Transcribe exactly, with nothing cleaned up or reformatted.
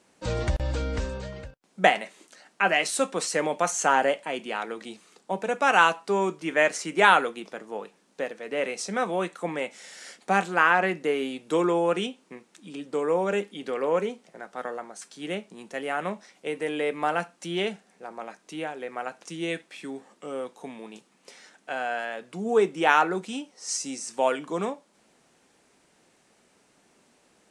Bene, adesso possiamo passare ai dialoghi. Ho preparato diversi dialoghi per voi, per vedere insieme a voi come parlare dei dolori, il dolore, i dolori, è una parola maschile in italiano, e delle malattie, la malattia, le malattie più uh, comuni. Uh, due dialoghi si svolgono